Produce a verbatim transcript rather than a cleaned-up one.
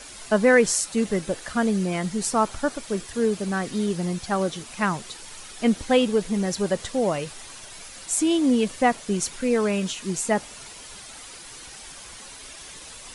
a very stupid but cunning man who saw perfectly through the naive and intelligent Count, and played with him as with a toy. Seeing the effect these prearranged recep